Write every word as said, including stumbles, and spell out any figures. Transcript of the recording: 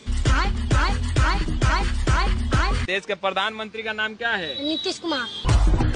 देश के प्रधानमंत्री का नाम क्या है? नीतीश कुमार।